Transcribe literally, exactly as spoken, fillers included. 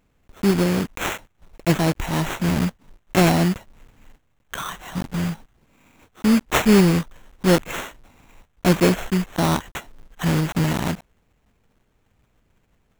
He waits as I pass him, and, God help me, he too looks as if he thought I was mad.